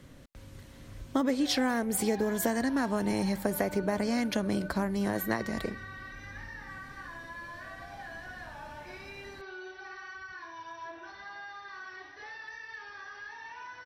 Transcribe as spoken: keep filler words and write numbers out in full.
ما به هیچ رمز یا دور زدن موانع حفاظتی برای انجام این کار نیاز نداریم.